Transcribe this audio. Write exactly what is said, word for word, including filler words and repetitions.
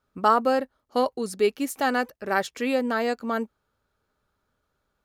बाबर हो उझबेकिस्तानांत राष्ट्रीय नायक मान